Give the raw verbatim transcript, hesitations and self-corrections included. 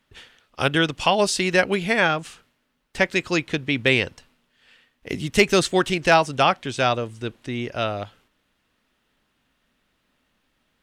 under the policy that we have, technically could be banned. You take those fourteen thousand doctors out of the, the uh,